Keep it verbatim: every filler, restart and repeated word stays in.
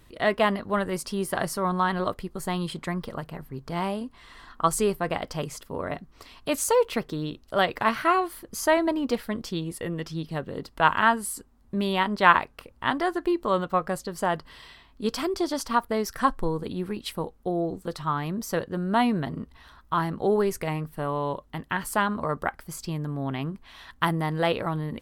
Again, one of those teas that I saw online, a lot of people saying you should drink it like every day. I'll see if I get a taste for it. It's so tricky. Like, I have so many different teas in the tea cupboard, but as me and Jack and other people on the podcast have said, you tend to just have those couple that you reach for all the time. So at the moment, I'm always going for an Assam or a breakfast tea in the morning. And then later on in the